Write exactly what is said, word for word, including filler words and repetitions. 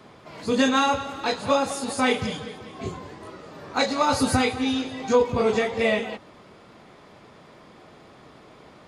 तो जनाब अजवा सोसाइटी अजवा सोसाइटी जो प्रोजेक्ट है